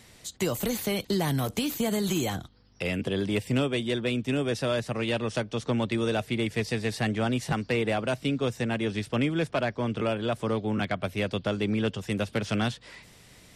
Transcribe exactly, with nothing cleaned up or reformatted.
te ofrece la noticia del día. Entre el diecinueve y el veintinueve se va a desarrollar los actos con motivo de la Fira y Feses de Sant Joan y Sant Pere. Habrá cinco escenarios disponibles para controlar el aforo con una capacidad total de mil ochocientas personas